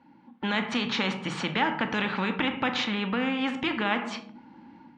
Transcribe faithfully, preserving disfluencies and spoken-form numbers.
на те части себя, которых вы предпочли бы избегать.